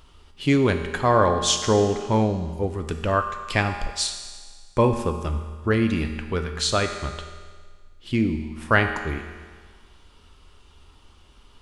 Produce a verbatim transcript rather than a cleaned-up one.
Hugh and Carl strolled home over the dark campus, both of them radiant with excitement. Hugh, frankly,